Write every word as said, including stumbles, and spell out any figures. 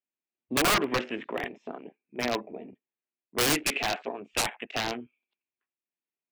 Lord Rys's grandson, Maelgwyn, razed the castle and sacked the town.